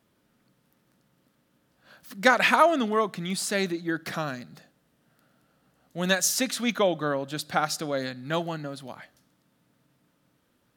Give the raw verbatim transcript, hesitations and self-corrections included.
God, how in the world can you say that you're kind when that six-week-old girl just passed away and no one knows why?